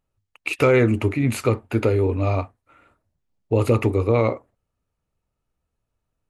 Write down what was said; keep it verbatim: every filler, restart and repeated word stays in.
鍛える時に使ってたような技とかが